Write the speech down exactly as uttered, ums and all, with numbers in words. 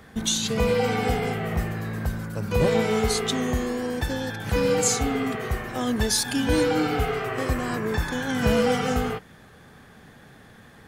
The moisture that glistened on your skin, and I will die.